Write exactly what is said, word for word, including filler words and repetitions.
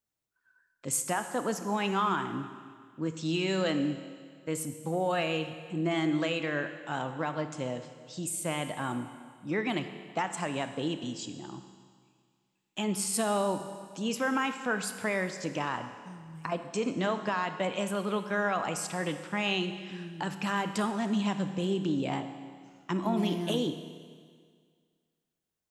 The stuff that was going on with you and this boy, and then later a relative, he said, um, you're gonna, that's how you have babies, you know. And so these were my first prayers to God. I didn't know God, but as a little girl, I started praying mm. of God, don't let me have a baby yet. I'm only yeah. eight.